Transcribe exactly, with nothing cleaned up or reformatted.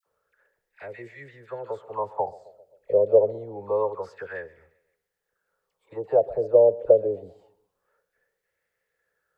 avait vu vivant dans son enfance et endormi ou mort dans ses rêves. Il était à présent plein de vie.